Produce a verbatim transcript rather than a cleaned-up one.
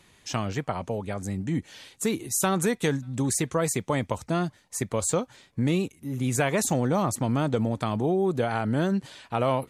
changer par rapport au gardien de but. Tu sais, sans dire que le dossier Price n'est pas important, c'est pas ça, mais les arrêts sont là en ce moment de Montembeault, de Hammond. Alors,